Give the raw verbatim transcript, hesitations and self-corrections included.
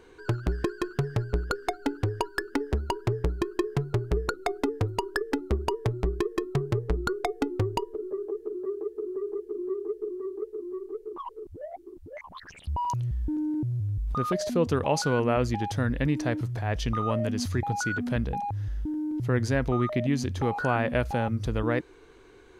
The fixed filter also allows you to turn any type of patch into one that is frequency dependent. For example, we could use it to apply F M to the right